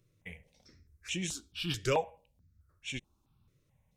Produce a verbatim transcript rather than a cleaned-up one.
She's she's dope. She's